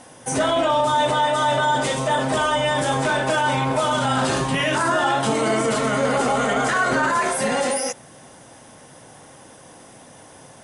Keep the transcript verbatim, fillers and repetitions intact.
Don't know why, why, why, why, if I'm crying, I'm crying, wanna kiss the bird. I like it.